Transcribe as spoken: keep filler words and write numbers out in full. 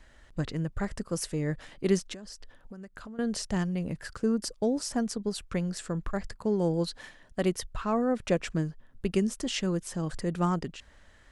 But in the practical sphere, it is just when the common understanding excludes all sensible springs from practical laws that its power of judgment begins to show itself to advantage.